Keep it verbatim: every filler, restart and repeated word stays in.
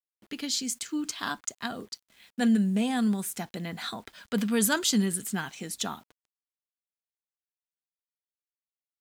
because she's too tapped out, then the man will step in and help. But the presumption is it's not his job.